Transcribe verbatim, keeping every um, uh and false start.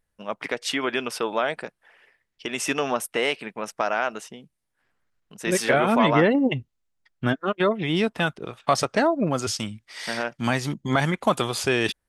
um aplicativo ali no celular, cara, que ele ensina umas técnicas, umas paradas, assim. Não sei se você já viu Legal, amigo. E falar. aí? Não, eu ouvi, eu tenho, eu faço até algumas assim. Aham. Mas, mas me conta, você